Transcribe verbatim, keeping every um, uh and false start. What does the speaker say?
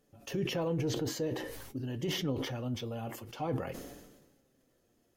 Two challenges were set, with an additional challenge allowed for tie-break.